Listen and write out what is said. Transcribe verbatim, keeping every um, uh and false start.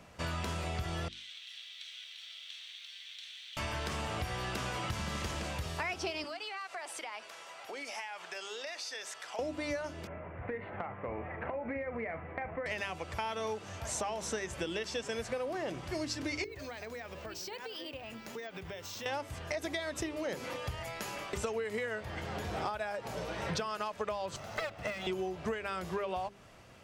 All right, Channing, what do you have for us today? We have delicious cobia fish tacos. Cobia, we have pepper and avocado salsa. It's delicious and it's gonna win. We should be eating right now. We have the person. We should be eating. We have the best chef. It's a guaranteed win. So we're here out at John Offerdahl's fifth annual Gridiron Grill Off.